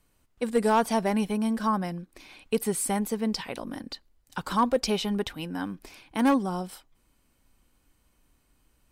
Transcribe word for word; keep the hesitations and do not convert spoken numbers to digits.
If the gods have anything in common, it's a sense of entitlement, a competition between them, and a love